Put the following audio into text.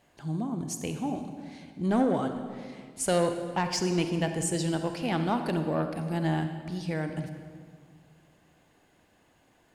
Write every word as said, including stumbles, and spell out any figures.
No, Mom, stay home. No one. So actually making that decision of, okay, I'm not going to work, I'm going to be here and